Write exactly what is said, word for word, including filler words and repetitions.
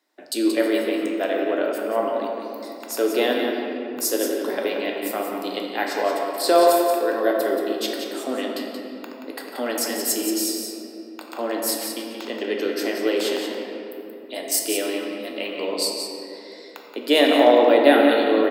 do everything that it would have normally. So again, instead of grabbing it from the actual object itself, we're going to grab through each component, the component's indices, components individual translation, and scaling and angles. Again, all the way down, anywhere